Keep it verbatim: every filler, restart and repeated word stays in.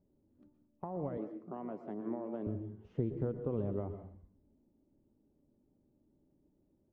always promising more than she could deliver.